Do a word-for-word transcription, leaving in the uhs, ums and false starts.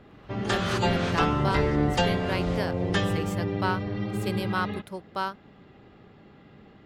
ꯂꯝꯖꯤꯡ ꯂꯝꯇꯥꯛꯄ, ꯁ꯭ꯀꯔꯤꯟꯔꯥꯏꯇꯔ, ꯁꯩꯁꯛꯄ, ꯁꯤꯅꯦꯃꯥ ꯄꯨꯊꯣꯛꯄ,